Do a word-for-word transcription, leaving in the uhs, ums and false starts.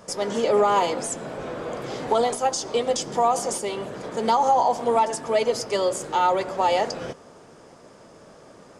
When he arrives, well, in such image processing, the know-how of Murata's creative skills are required.